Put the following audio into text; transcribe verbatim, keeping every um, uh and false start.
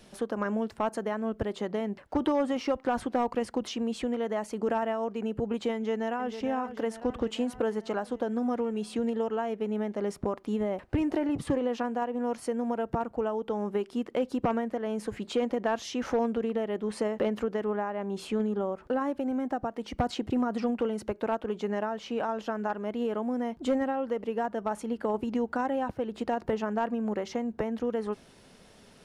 la sută mai mult față de anul precedent. Cu douăzeci și opt la sută au crescut și misiunile de asigurare a ordinii publice în general și a crescut cu cincisprezece la sută numărul misiunilor la evenimentele sportive. Printre lipsurile jandarmilor se numără parcul auto învechit, echipamentele insuficiente, dar și fondurile reduse pentru derularea misiunilor. La eveniment a participat și prim adjunctul Inspectoratului General și al Jandarmeriei Române, generalul de brigadă Vasilică Ovidiu, care i-a felicitat pe jandarmii mureșeni pentru rezultatul